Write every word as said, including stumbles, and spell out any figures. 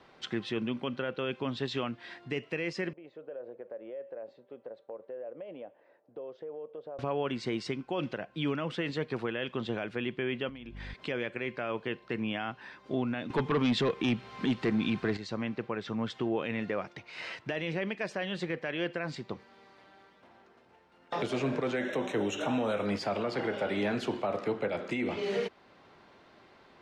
suscripción de un contrato de concesión de tres servicios de la Secretaría de Tránsito y Transporte de Armenia, doce votos a favor y seis en contra, y una ausencia que fue la del concejal Felipe Villamil, que había acreditado que tenía un compromiso y, y, ten, y precisamente por eso no estuvo en el debate. Daniel Jaime Castaño, el secretario de Tránsito. Esto es un proyecto que busca modernizar la Secretaría en su parte operativa.